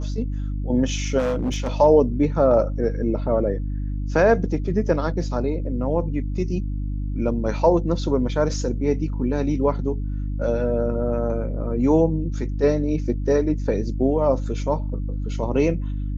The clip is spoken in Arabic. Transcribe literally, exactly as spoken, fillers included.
نفسي، ومش مش هحاوط بيها اللي حواليا. فبتبتدي تنعكس عليه ان هو بيبتدي لما يحاوط نفسه بالمشاعر السلبية دي كلها ليه لوحده، آه، يوم في التاني في التالت في اسبوع في شهر في شهرين،